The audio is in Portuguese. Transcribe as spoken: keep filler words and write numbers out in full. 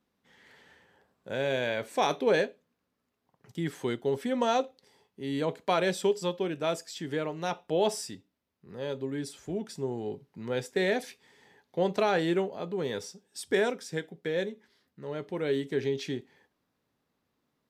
É, fato é que foi confirmado, e ao que parece outras autoridades que estiveram na posse, né, do Luiz Fux no, no S T F contraíram a doença. Espero que se recuperem, não é por aí que a gente